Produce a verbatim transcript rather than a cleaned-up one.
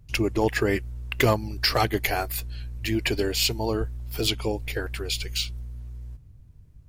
to adulterate gum tragacanth due to their similar physical characteristics.